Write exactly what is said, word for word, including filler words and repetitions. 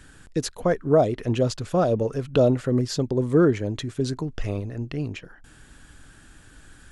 It's quite right and justifiable if done from a simple aversion to physical pain and danger.